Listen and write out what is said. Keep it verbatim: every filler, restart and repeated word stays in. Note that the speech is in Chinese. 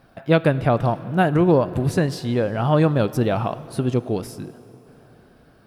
要跟跳痛。那如果不胜息了，然后又没有治疗好，是不是就过世了？